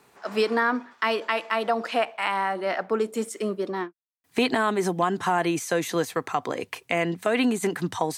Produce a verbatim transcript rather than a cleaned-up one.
Vietnam, I, I, I don't care uh, the politics in Vietnam. Vietnam is a one-party socialist republic, and voting isn't compulsory.